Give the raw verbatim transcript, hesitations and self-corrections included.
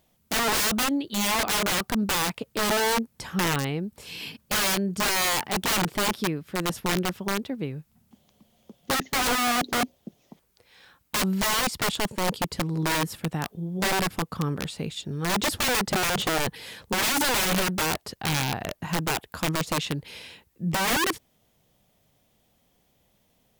And Robin, you are welcome back anytime. And uh, again, thank you for this wonderful interview. A very special thank you to Liz for that wonderful conversation. And I just wanted to mention that Liz and I had that uh, had that conversation. The end of